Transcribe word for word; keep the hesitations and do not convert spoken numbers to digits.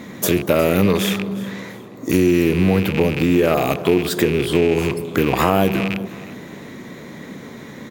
trinta anos. E muito bom dia a todos que nos ouvem pelo rádio.